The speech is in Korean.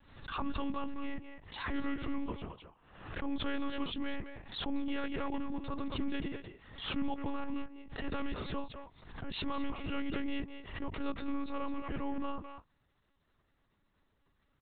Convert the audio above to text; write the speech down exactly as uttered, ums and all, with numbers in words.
감성반응에 자유를 주는 거죠. 평소에는 조심해 속 이야기라고는 못하던 김대리 술 먹고 나니 대담해지죠. 심하면 부정이 되니 옆에서 듣는 사람은 괴로우나